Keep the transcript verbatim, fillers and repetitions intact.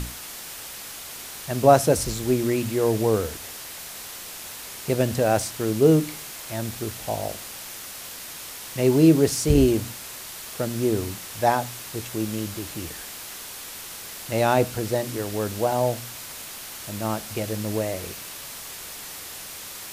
And bless us as we read your word, given to us through Luke and through Paul. May we receive from you that which we need to hear. May I present your word well and not get in the way.